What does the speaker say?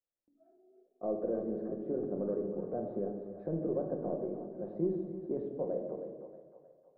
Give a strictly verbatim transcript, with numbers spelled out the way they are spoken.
Altres inscripcions de menor importància s'han trobat a Todi, Assís i Spoleto.